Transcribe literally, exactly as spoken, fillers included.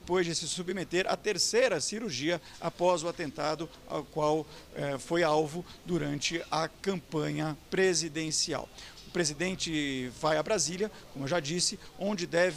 depois de se submeter à terceira cirurgia após o atentado ao qual eh, foi alvo durante a campanha presidencial. O presidente vai a Brasília, como eu já disse, onde deve